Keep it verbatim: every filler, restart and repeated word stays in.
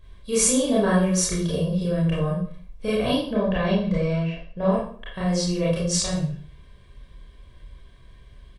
You see, in a manner of speaking, he went on, there ain't no time there, not as we reckons time.